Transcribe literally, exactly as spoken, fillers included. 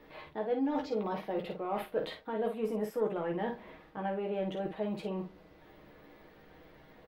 Now they're not in my photograph, but I love using a sword liner and I really enjoy painting